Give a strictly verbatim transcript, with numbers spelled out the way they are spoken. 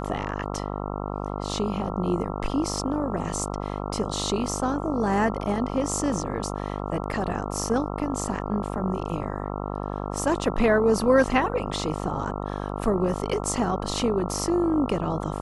that. She had neither peace nor rest till she saw the lad and his scissors that cut out silk and satin from the air. Such a pair was worth having, she thought, for with its help she would soon get all the